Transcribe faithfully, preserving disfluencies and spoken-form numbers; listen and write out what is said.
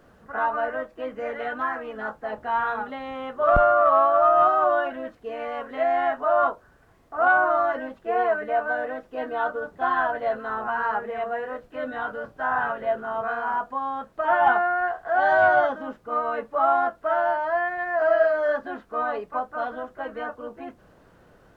Правой ручке зелена стакан, в левой ручке, в левой Ой, ручке, в левой ручке меду ставленного, в левой ручке меду ставленного, под пазушкой, под пазушкой, под пазушкой вверх крупиц.